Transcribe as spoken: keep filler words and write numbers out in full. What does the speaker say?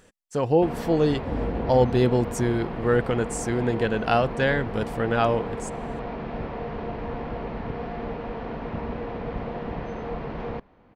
So hopefully I'll be able to work on it soon and get it out there, but for now it's